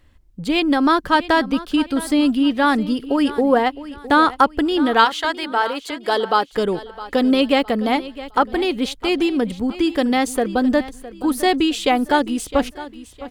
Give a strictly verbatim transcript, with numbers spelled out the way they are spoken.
जे नमां खाता दिक्खी तुसें गी र्‌हानगी होई होऐ तां अपनी नराशा दे बारे च गल्ल बात करो, कन्नै गै कन्नै अपने रिश्ते दी मजबूती कन्नै सरबंधत कुसै बी शैंका गी स्पश्ट